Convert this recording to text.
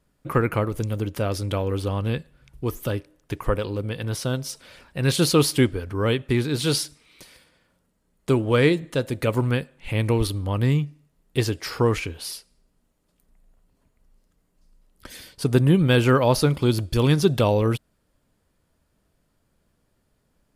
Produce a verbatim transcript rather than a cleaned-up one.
credit card with another thousand dollars on it with like the credit limit in a sense. And it's just so stupid, right? Because it's just the way that the government handles money is atrocious. So the new measure also includes billions of dollars